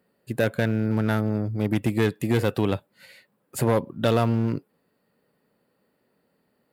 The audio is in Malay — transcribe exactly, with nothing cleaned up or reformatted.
kita akan menang maybe tiga satu lah. Sebab dalam